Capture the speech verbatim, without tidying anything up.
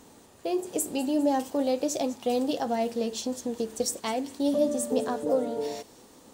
friends, इस video में आपको latest and trendy abaya collections में पिक्चर्स ऐड किए हैं, जिसमें आपको